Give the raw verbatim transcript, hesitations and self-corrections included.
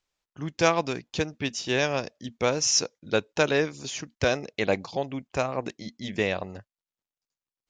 L'outarde canepetière y passe, la talève sultane et la grande outarde y hivernent.